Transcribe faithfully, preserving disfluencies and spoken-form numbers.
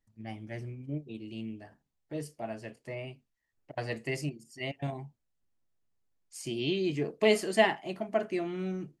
La hembra es muy linda. Pues para hacerte, para serte sincero, sí, yo, pues, o sea, he compartido